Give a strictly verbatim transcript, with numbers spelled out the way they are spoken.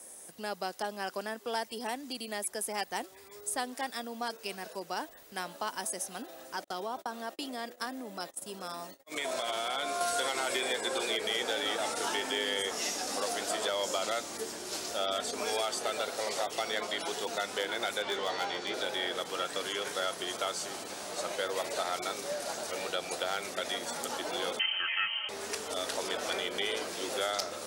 Kena bakal ngalkonan pelatihan di Dinas Kesehatan, sangkan anu make narkoba, nampa asesmen atau pangapingan anu maksimal. Komitmen dengan hadirnya gedung ini dari A P B D Provinsi Jawa Barat, uh, semua standar kelengkapan yang dibutuhkan B N N ada di ruangan ini, dari laboratorium, rehabilitasi, sampai ruang tahanan. Mudah-mudahan tadi seperti beliau, uh, komitmen ini juga